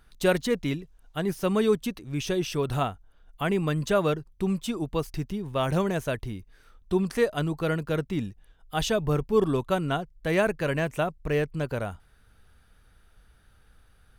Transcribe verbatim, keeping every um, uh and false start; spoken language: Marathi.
चर्चेतील आणि समयोचित विषय शोधा आणि मंचावर तुमची उपस्थिती वाढवण्यासाठी तुमचे अनुकरण करतील अशा भरपूर लोकांना तयार करण्याचा प्रयत्न करा.